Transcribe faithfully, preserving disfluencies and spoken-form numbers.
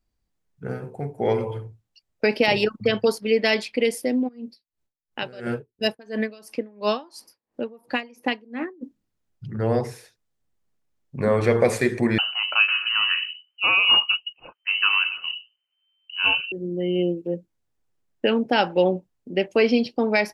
É, eu concordo. Porque aí eu tenho a possibilidade de crescer muito. Agora, se É, vai fazer um negócio que não gosto, eu vou ficar ali estagnada. nossa, não, eu já passei por isso. Beleza. Então tá bom. Depois a gente conversa